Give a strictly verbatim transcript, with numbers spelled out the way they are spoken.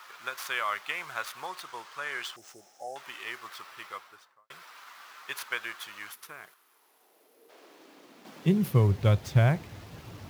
Let's say our game has multiple players who should all be able to pick up this coin. It's better to use tag. Info.tag